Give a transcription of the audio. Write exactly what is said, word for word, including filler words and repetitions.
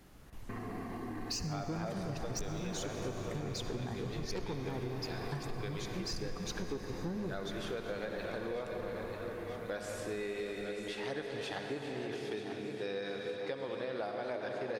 Se encuentra en estaciones subtropicales primarias y secundarias hasta bosques secos caducifolios. ودي شوية أغاني حلوة بس مش عارف مش عاجبني في الكام أغنية اللي عملها الأخيرة